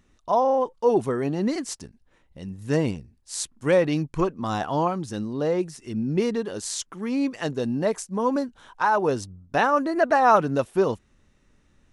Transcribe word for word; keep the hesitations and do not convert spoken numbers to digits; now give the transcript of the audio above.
all over in an instant, and then, spreading put my arms and legs, emitted a scream, and the next moment I was bounding about in the filth.